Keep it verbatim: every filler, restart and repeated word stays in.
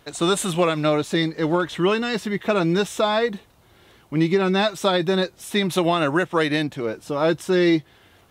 So this is what I'm noticing. It works really nice if you cut on this side. When you get on that side, then it seems to want to rip right into it. So I'd say